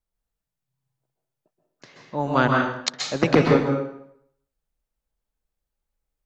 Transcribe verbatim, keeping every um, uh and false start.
Oh man, I think I could.